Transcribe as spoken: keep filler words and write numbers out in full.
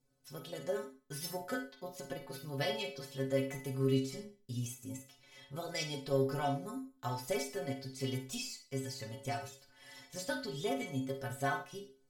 В следа звукът от съприкосновението с леда е категоричен и истински. Вълнението е огромно, а усещането, че летиш, е зашеметяващо. Защото ледените парзалки